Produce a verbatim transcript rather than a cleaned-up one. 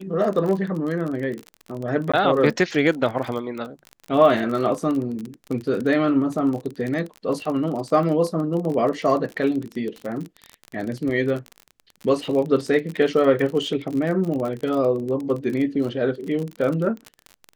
لا طالما في حمامين انا جاي. انا بحب اه حوار. بتفرق جدا حوار حمامين ده. اه يعني انا اصلا كنت دايما مثلا لما كنت هناك كنت اصحى من النوم، اصلا لما بصحى من النوم ما بعرفش اقعد اتكلم كتير، فاهم يعني اسمه ايه ده. بصحى بفضل ساكت كده شويه، بعد كده اخش الحمام وبعد كده اظبط دنيتي ومش عارف ايه والكلام ده.